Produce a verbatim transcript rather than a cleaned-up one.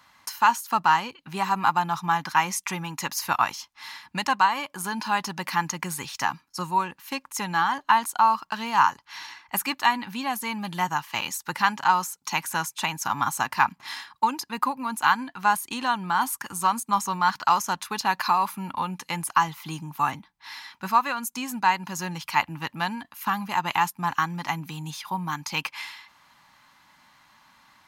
Fast vorbei, wir haben aber nochmal drei Streaming-Tipps für euch. Mit dabei sind heute bekannte Gesichter, sowohl fiktional als auch real. Es gibt ein Wiedersehen mit Leatherface, bekannt aus Texas Chainsaw Massacre. Und wir gucken uns an, was Elon Musk sonst noch so macht, außer Twitter kaufen und ins All fliegen wollen. Bevor wir uns diesen beiden Persönlichkeiten widmen, fangen wir aber erstmal an mit ein wenig Romantik.